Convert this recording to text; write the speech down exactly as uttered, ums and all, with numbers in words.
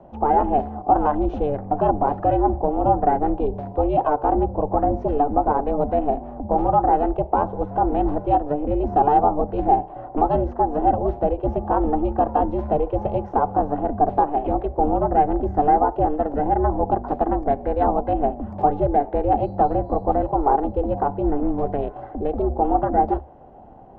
पाया है और ना ही शेर। अगर बात करें हम कोमोडो ड्रैगन की तो ये आकार में क्रोकोडाइल से लगभग आधे होते हैं। कोमोडो ड्रैगन के पास उसका मेन हथियार जहरीली सलाइवा होती है, मगर इसका जहर उस तरीके से काम नहीं करता जिस तरीके से एक सांप का जहर करता है, क्योंकि कोमोडो ड्रैगन की सलाइवा के अंदर जहर न होकर खतरनाक बैक्टीरिया होते हैं और ये बैक्टीरिया एक तगड़े क्रोकोडाइल को मारने के लिए काफी नहीं होते। लेकिन कोमोडो ड्रैगन